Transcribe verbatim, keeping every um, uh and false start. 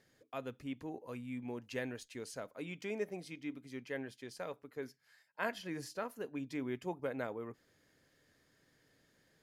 other people? Are you more generous to yourself? Are you doing the things you do because you're generous to yourself? Because actually the stuff that we do, we're talking about now, we're